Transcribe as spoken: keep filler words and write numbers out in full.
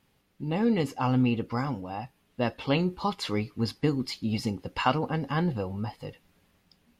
Known as Alameda Brownware, their plain pottery was built using the paddle and anvil method.